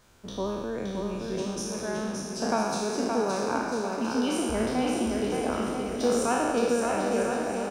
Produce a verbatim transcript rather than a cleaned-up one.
Forward and moving on the ground. Check out, check out, check out. You can use a hair tie to use it down. Just slide the paper on your